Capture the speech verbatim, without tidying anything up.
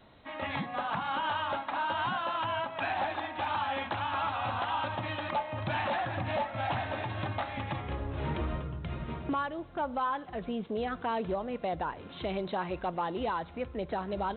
मारूफ कव्वाल अजीज मियाँ का यौम पैदाइश। शहंशाह कव्वाली आज भी अपने चाहने वालों